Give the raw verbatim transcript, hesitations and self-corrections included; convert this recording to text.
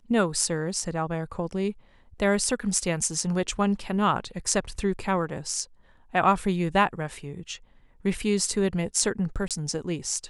"No, sir," said Albert coldly. "There are circumstances in which one cannot, except through cowardice. I offer you that refuge. Refuse to admit certain persons at least."